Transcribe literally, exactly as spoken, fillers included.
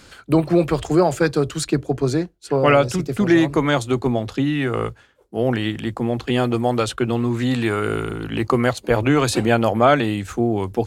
Donc où on peut retrouver en fait tout ce qui est proposé sur Voilà, tout, tous les commerces de commenterie. Euh, bon, les, les commentriens demandent à ce que dans nos villes, euh, les commerces perdurent et c'est bien normal. Et il faut, pour